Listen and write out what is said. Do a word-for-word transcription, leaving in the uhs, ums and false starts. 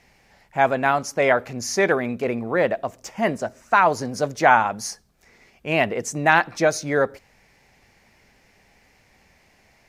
have announced they are considering getting rid of tens of thousands of jobs. And it's not just Europe.